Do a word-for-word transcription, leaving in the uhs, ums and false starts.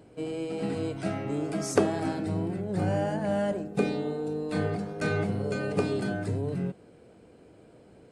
Di sanubariku